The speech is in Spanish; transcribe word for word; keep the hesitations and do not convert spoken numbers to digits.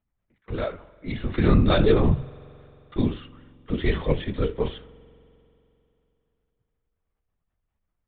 Claro, y sufrieron daño tus, tus hijos y tu esposa.